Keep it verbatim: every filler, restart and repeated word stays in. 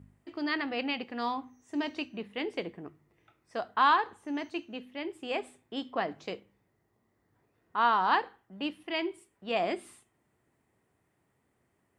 இதுக்கு தான் நம்ம என்ன எடுக்கணும் சிமெட்ரிக் டிஃபரன்ஸ் எடுக்கணும் so R symmetric difference S equal to R difference S